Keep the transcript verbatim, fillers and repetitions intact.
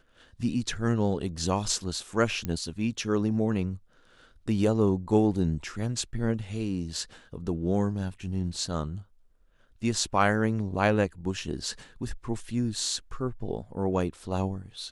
the eternal, exhaustless freshness of each early morning, the yellow, golden, transparent haze of the warm afternoon sun, the aspiring lilac bushes with profuse purple or white flowers,